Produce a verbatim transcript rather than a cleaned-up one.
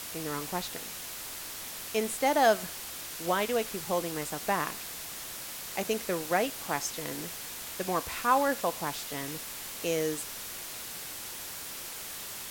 asking the wrong question. Instead of, why do I keep holding myself back? I think the right question, the more powerful question is,